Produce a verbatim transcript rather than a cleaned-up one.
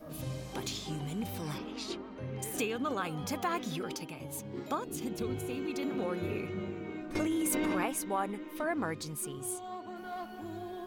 but human flesh. Stay on the line to bag your tickets, but don't say we didn't warn you. Please press one for emergencies.